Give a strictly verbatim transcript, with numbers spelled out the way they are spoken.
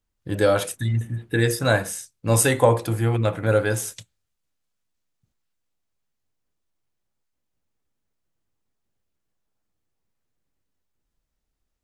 E daí eu acho que tem esses três finais. Não sei qual que tu viu na primeira vez.